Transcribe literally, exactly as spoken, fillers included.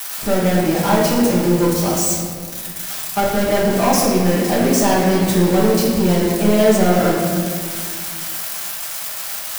program via iTunes and Google Plus. Our program can also be heard every Saturday between one and two p m in Arizona.